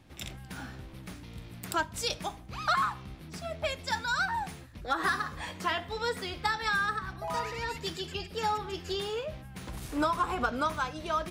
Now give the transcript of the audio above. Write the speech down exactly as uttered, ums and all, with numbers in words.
같이. 어? 아! 실패했잖아. 와, 잘 뽑을 수 있다며. 못한대요. 비키 귀여워 비키. 너가 해봐. 너가. 이게 어디